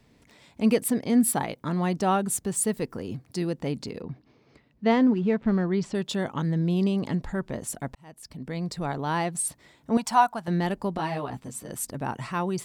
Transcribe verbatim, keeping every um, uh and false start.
and get some insight on why dogs specifically do what they do. Then we hear from a researcher on the meaning and purpose our pets can bring to our lives, and we talk with a medical bioethicist about how we